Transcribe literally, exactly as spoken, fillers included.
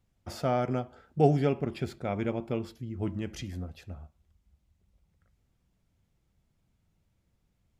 Kasárna, bohužel pro česká vydavatelství hodně příznačná.